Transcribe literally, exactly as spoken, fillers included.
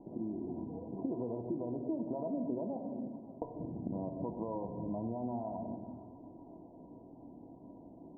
Sí, revertir la elección, claramente, ganar. Nosotros mañana